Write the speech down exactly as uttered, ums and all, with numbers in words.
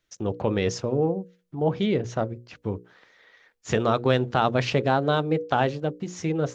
No começo eu morria, sabe? Tipo, você não aguentava chegar na metade da piscina